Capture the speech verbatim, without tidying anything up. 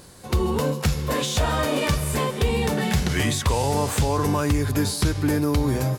Пишається вільний. Військова форма їх дисциплінує.